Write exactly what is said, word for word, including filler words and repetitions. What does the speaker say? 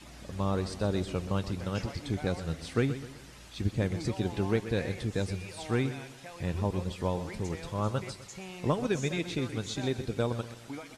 Māori Studies from nineteen ninety to two thousand three. She became Executive Director in two thousand three and holding this role until retirement. Along with her many achievements, she led the development